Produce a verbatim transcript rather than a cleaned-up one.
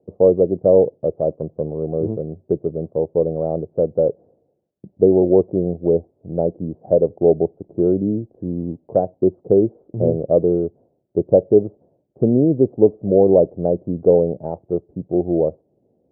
as far as I could tell, aside from some rumors mm-hmm. and bits of info floating around, it said that they were working with Nike's head of global security to crack this case mm-hmm. and other detectives. To me, this looks more like Nike going after people who are